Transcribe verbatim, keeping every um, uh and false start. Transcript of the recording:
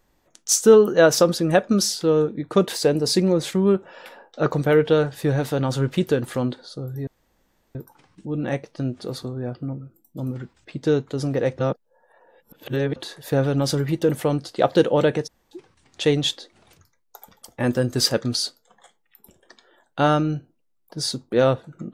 still uh, something happens, so you could send a signal through a comparator if you have another repeater in front. So you wouldn't act, and also yeah, normal, normal repeater doesn't get acted up. If you have another repeater in front, the update order gets changed, and then this happens. Um, this yeah.